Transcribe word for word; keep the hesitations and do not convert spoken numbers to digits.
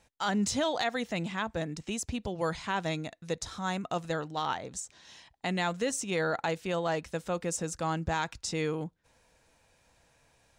until everything happened, these people were having the time of their lives. And now this year, I feel like the focus has gone back to